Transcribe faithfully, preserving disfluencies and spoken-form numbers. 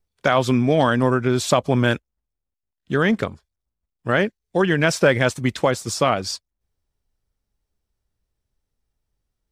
thousand more in order to supplement your income, right? Or your nest egg has to be twice the size.